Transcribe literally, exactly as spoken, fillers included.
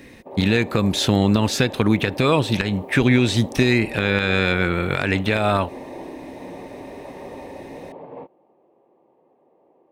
Il est comme son ancêtre Louis quatorze, il a une curiosité euh, à l'égard